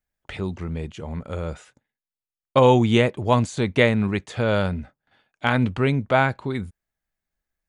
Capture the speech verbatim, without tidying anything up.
pilgrimage on earth. Oh, yet once again return, and bring back with